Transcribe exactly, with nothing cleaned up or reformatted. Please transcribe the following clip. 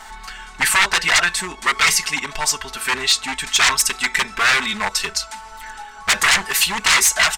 We thought that the other two were basically impossible to finish due to jumps that you can barely not hit. But then, a few days after